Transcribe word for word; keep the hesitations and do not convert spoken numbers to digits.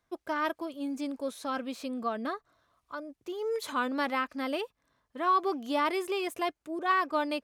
मेरो कारको इन्जिनको सर्भिसिङ गर्न अन्तिम क्षणमा राख्नाले र अब ग्यारेजले यसलाई पुरा गर्ने